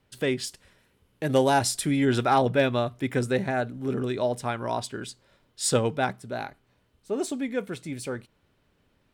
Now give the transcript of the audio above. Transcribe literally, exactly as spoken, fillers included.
faced in the last two years of Alabama because they had literally all-time rosters. So back to back. So this will be good for Steve Sarkisian.